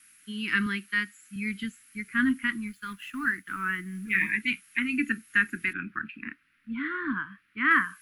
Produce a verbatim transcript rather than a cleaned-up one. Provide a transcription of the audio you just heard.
I'm like, that's, you're just, you're kind of cutting yourself short on. Yeah, I think, I think it's a, that's a bit unfortunate. Yeah, yeah.